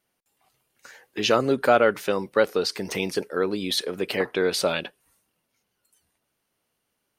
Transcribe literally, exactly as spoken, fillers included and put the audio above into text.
The Jean-Luc Godard film "Breathless" contains an early use of the character aside.